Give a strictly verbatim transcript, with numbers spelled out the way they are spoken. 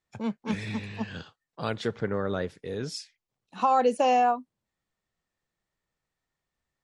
Entrepreneur life is hard as hell.